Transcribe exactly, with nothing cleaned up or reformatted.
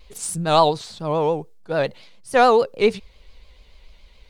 It smells so good. So if